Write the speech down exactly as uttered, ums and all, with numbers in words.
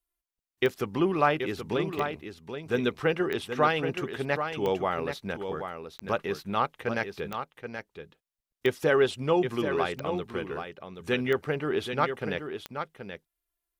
If the blue light is blinking, then the printer is trying to connect to a wireless network, but is not connected. If there is no blue light on the printer, then your printer is not connected.